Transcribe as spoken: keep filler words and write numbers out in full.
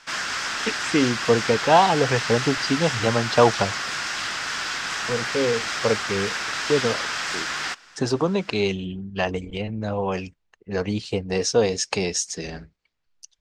Sí, porque acá a los restaurantes chinos se llaman chaufas. ¿Por qué? Porque, bueno, se supone que el- la leyenda o el, el origen de eso es que este